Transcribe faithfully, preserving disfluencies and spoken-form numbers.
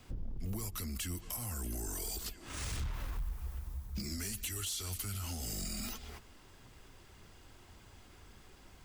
Welcome to our world. Make yourself at home.